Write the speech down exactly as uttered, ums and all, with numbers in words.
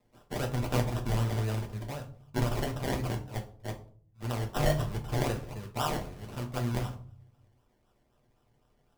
我哋咁多唔係會有唔開，我哋空開咁頭，我哋開唔開嘅包，我哋分分啦。